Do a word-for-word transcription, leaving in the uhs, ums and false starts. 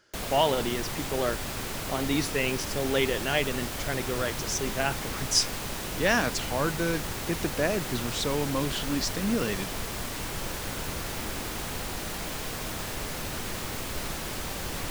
quality as people are on these things till late at night and then trying to go right to sleep afterwards. Yeah, it's hard to get to bed because we're so emotionally stimulated.